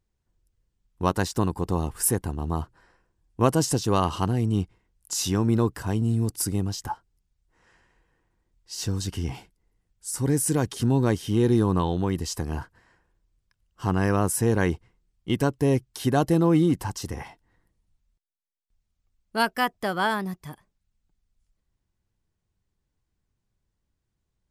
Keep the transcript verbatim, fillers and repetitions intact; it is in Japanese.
私とのことは伏せたまま、私たちは花江に千代美の解任を告げました。正直それすら肝が冷えるような思いでしたが、花江は生来至って気立てのいいたちで。分かったわ、あなた。